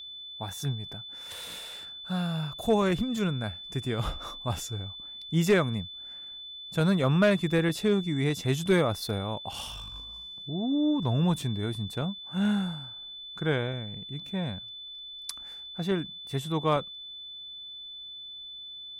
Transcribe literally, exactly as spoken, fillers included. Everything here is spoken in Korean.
왔습니다. 아, 코어에 힘주는 날 드디어 왔어요. 이재영님, 저는 연말 기대를 채우기 위해 제주도에 왔어요. 아, 오, 너무 멋진데요, 진짜? 그래, 이렇게 사실 제주도가